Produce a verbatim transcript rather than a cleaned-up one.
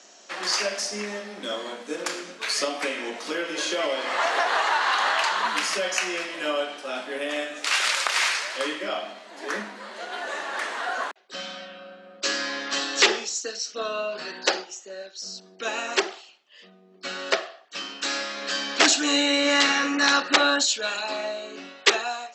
Sexy and you know it, then something will clearly show it. You're sexy and you know it, clap your hands. There you go. See? Three steps forward, three steps back. Push me and I'll push right.